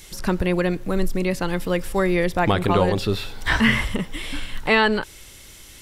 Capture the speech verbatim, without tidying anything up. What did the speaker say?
this company, Women's Media Center, for like four years back My in college. My condolences. And